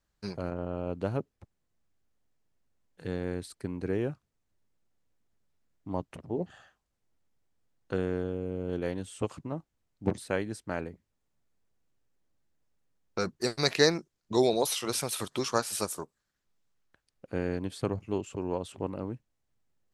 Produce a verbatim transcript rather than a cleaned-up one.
مم. آه دهب. آه اسكندرية. مطروح. آه العين السخنة. بورسعيد، اسماعيلية. طيب ايه مكان جوه مصر لسه ما سافرتوش وعايز تسافره؟ آه نفسي اروح الاقصر واسوان قوي.